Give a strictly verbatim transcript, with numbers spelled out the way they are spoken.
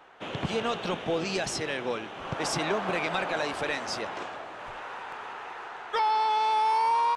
¿Quién otro podía hacer el gol? Es el hombre que marca la diferencia.